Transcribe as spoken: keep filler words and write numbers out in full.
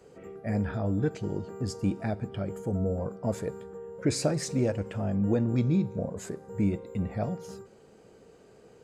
and how little is the appetite for more of it, precisely at a time when we need more of it, be it in health,